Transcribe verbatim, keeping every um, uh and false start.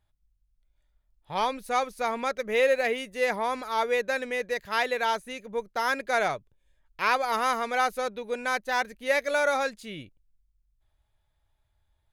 हम सब सहमत भेल रही जे हम आवेदनमे देखायल राशिक भुगतान करब। आब अहाँ हमरासँ दुगुना चार्ज किएक लऽ रहल छी?